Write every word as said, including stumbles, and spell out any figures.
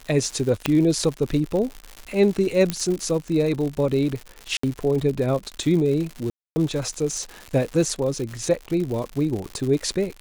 As to the fewness of the people, and the absence of the able-bodied, she pointed out to me with some justice that this was exactly what we ought to expect.